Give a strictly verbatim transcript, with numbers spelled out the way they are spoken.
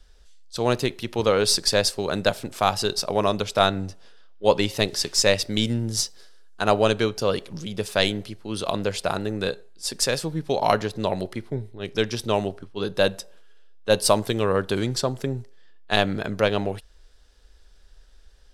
So I want to take people that are successful in different facets. I want to understand what they think success means. And I want to be able to like redefine people's understanding that successful people are just normal people. Like they're just normal people that did did something or are doing something, um, and bring a more